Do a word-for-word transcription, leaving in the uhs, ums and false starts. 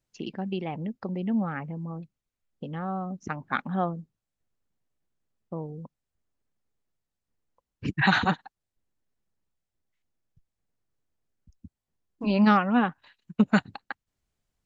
Chỉ có đi làm nước công ty nước ngoài thôi thôi thì nó sòng phẳng hơn. Ừ. Nghe ngon quá à.